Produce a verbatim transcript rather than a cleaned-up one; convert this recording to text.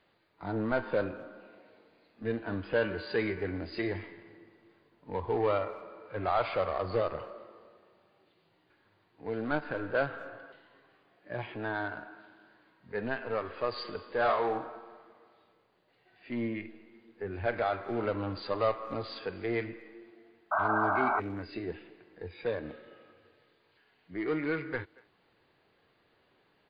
عن مثل من أمثال السيد المسيح، وهو العشر عذارى. والمثل ده احنا بنقرأ الفصل بتاعه في الهجعة الأولى من صلاة نصف الليل عن مجيء المسيح الثاني. بيقول يشبه